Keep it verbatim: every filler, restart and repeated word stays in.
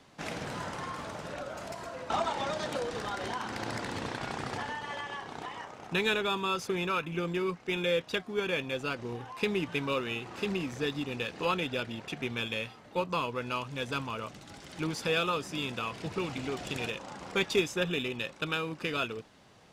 နိုင်ငံတကာမှာဆိုရင်တော့ဒီလိုမျိုးပင်လယ်ဖြတ်ကူးရတဲ့နယ်စပ်ကိုခိမိသင်္ဘောတွေခိမိဇက်ကြီးတွေနဲ့တွားနေကြပြီးဖြစ်ပေမဲ့လည်းကော့တောင်ရနောင်နယ်စပ်မှာတော့လူဆယ်ယောက်လောက်စီးရင်တောင်ဟိုလှုပ်ဒီလိုဖြစ်နေတဲ့ဖက်ချစ်ဆက်လှေလေးနဲ့တမန်ဦးခေတ်ကလို့